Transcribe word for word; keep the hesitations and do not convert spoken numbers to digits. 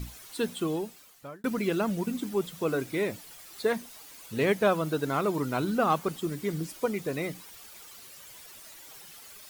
அச்சச்சோ! தள்ளுபடி எல்லாம் முடிஞ்சு போச்சு போல இருக்கே. ச்சே! லேட்டா வந்ததுனால ஒரு நல்ல ஆப்பர்ச்சுனிட்டிய மிஸ் பண்ணிட்டனே.